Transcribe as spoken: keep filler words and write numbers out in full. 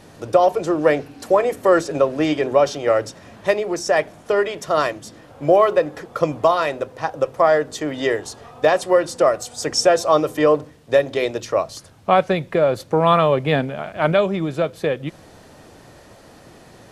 The Dolphins were ranked twenty-first in the league in rushing yards. Henne was sacked thirty times, more than c combined the, pa the prior two years. That's where it starts. Success on the field, then gain the trust. I think uh, Sparano, again, I know he was upset. You